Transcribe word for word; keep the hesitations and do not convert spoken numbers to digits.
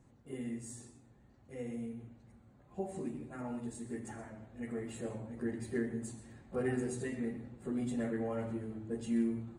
is a, hopefully, not only just a good time and a great show and a great experience, but it is a statement from each and every one of you that you